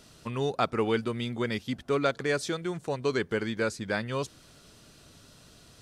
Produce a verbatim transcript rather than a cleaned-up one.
La ONU aprobó el domingo en Egipto la creación de un fondo de pérdidas y daños